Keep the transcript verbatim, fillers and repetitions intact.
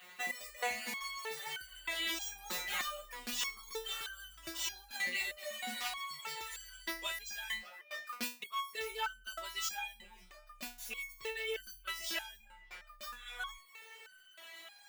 Position, six to the yes position.